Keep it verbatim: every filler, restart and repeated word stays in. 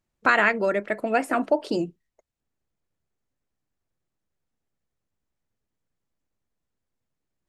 parar agora para conversar um pouquinho.